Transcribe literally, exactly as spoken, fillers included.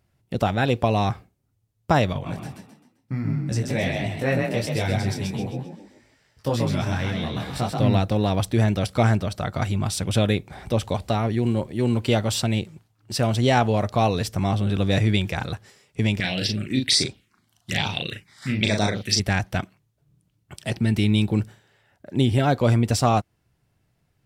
jotain välipalaa, päiväunet. Mm. Ja sitten treeni. Treeni kesti aina siis niinku tosi vähän illalla. Saattoi olla, että ollaan vasta yksitoista kaksitoista aikaa himassa, kun se oli tuossa kohtaa junnu, junnu kiekossa, niin se on se jäävuoro kallista. Mä asun silloin vielä Hyvinkäällä. Hyvinkäällä oli silloin yksi jäähalli, mm. mikä tarkoitti sitä, että, että mentiin niin kuin niihin aikoihin, mitä saa